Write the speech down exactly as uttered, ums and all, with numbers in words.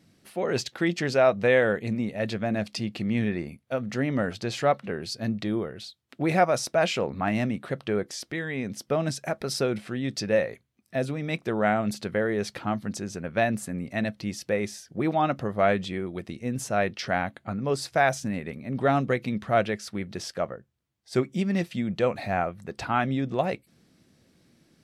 forest creatures out there in the Edge of N F T community of dreamers, disruptors, and doers. We have a special Miami Crypto Experience bonus episode for you today. As we make the rounds to various conferences and events in the N F T space, we want to provide you with the inside track on the most fascinating and groundbreaking projects we've discovered. So even if you don't have the time you'd like,